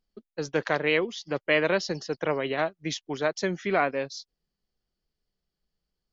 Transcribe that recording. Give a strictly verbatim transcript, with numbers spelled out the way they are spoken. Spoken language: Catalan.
és de carreus de pedra sense treballar disposats en filades.